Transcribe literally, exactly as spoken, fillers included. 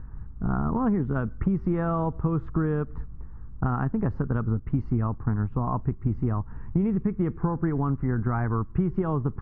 Uh, well, here's a P C L, PostScript. Uh, I think I set that up as a P C L printer, so I'll pick P C L. You need to pick the appropriate one for your driver. P C L is the